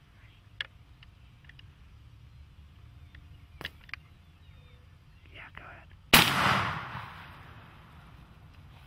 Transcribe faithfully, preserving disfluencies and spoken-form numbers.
Yeah, go ahead.